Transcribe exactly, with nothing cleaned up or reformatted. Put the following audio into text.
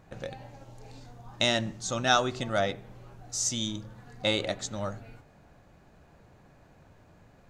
a bit. And so now we can write C A X N O R